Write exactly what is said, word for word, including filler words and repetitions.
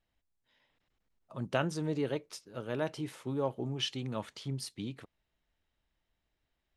Und dann sind wir direkt relativ früh auch umgestiegen auf Teamspeak.